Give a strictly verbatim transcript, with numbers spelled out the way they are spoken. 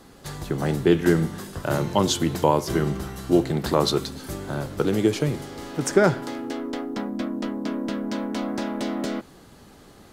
Your main bedroom, um, ensuite bathroom, walk-in closet. Uh, but let me go show you. Let's go.